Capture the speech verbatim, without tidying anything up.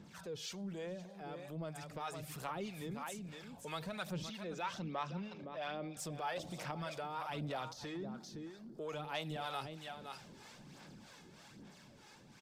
der Schule, äh, wo man sich quasi frei nimmt und man kann da verschiedene Sachen machen. Ähm, zum Beispiel kann man da ein Jahr chillen oder ein Jahr nach